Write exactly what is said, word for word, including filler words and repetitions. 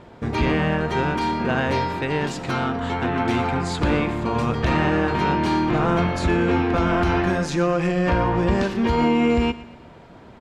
Together life is calm and we can sway forever, palm to palm, 'cause you're here with me.